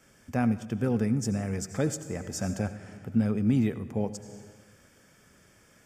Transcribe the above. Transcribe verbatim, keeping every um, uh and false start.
Damage to buildings in areas close to the epicenter, but no immediate reports.